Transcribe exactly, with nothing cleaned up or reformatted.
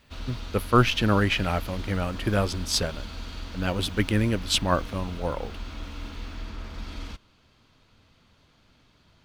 The first generation iPhone came out in two thousand seven, and that was the beginning of the smartphone world.